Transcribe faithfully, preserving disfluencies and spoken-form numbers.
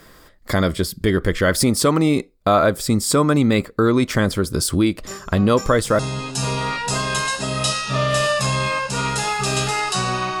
kind of just bigger picture. I've seen so many, uh, I've seen so many make early transfers this week. I know price rise.